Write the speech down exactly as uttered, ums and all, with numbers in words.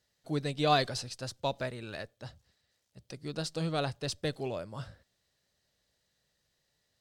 kuitenkin aikaiseksi tässä paperille, että, että kyllä tästä on hyvä lähteä spekuloimaan.